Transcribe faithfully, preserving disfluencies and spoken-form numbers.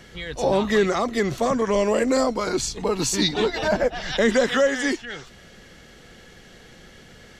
Here it's oh, I'm getting like I'm getting fondled on right now by, by the seat. Look at that. Ain't that crazy?